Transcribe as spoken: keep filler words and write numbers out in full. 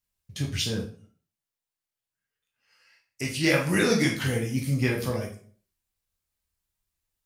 two percent. If you have really good credit, you can get it for like